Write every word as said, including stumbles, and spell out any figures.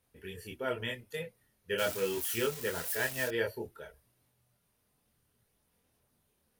principalmente de la producción de la caña de azúcar.